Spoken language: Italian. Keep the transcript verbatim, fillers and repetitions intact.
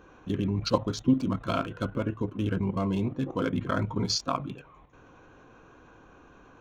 e rinunciò a quest'ultima carica per ricoprire nuovamente quella di Gran Conestabile.